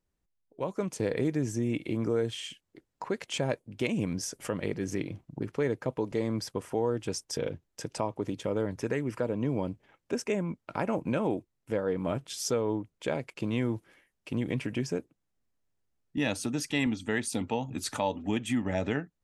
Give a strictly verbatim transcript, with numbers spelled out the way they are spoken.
Welcome to A to Z English quick chat games from A to Z. We've played a couple games before just to to talk with each other, and today we've got a new one. This game I don't know very much, so Jack, can you can you introduce it? Yeah, so this game is very simple. It's called Would You Rather?